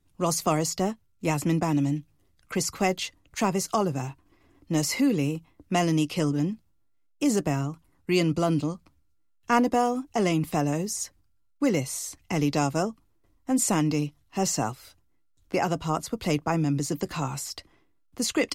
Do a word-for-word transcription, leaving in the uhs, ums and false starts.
Ross Forrester, Yasmin Bannerman, Chris Quedge, Travis Oliver, Nurse Hooley, Melanie Kilburn, Isabel, Rhian Blundell, Annabelle, Elaine Fellows, Willis, Ellie Darvell, and Sandy herself. The other parts were played by members of the cast. The script